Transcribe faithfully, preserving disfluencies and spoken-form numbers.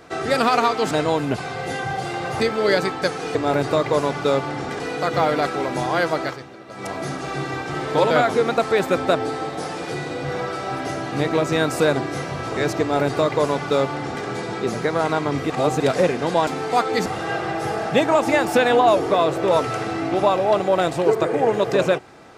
Pien harhautus on. Timu ja sitten määrin takonut takaa yläkulmaa, aivan käsittämätön. kolmekymmentä pistettä. Niklas Jensen keskimäärin takonut viime kevään M M-asia erinomainen. Pakkis. Niklas Jensenin laukaus tuo. Kuvailu on monen suusta kuulunut ja se